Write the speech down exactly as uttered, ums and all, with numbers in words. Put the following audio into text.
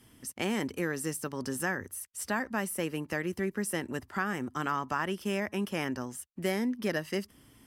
and irresistible desserts. Start by saving thirty-three percent with Prime on all body care and candles. Then get a fifty